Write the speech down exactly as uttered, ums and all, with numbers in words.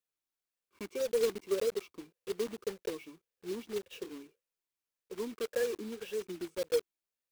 Хотела была быть воробушком и бобиком тоже, нужной и пчелой. Вон какая у них жизнь без забот.